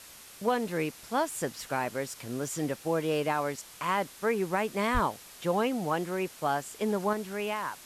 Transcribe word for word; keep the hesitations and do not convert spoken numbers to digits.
Wondery Plus subscribers can listen to forty-eight hours ad-free right now. Join Wondery Plus in the Wondery app